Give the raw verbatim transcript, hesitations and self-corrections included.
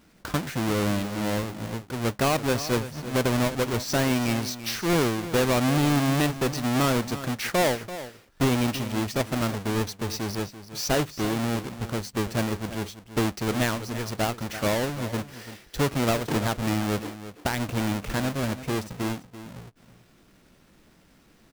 country you're in, or regardless of whether or not what you're saying is true, there are new methods and modes of control being introduced, often under the auspices of safety, in order, because the alternative would just be to announce that it's about control. We've been talking about what's been happening with banking in Canada, and appears to be